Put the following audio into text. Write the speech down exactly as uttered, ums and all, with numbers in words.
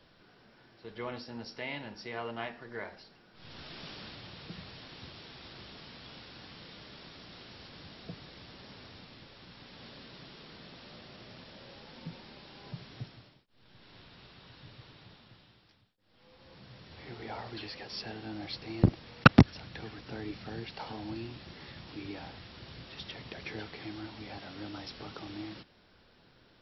So join us in the stand and see how the night progressed. Here we are. We just got set in our stand. It's October thirty-first, Halloween. We uh, just checked our trail camera. We had a real nice buck on there.